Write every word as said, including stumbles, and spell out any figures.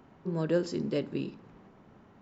models in that way